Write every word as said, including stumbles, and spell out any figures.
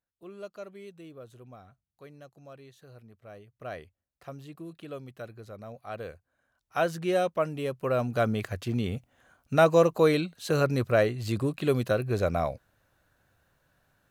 उल्लाकार्वी दैबाज्रुमा कन्याकुमारी सोहोरनिफ्राय प्राय थामजिगु किल'मिटार गोजानाव आरो अजगियापांडियापुरम गामि खाथिनि नागरकइल सोहोरनिफ्राय जिगु किल'मिटार गोजानाव।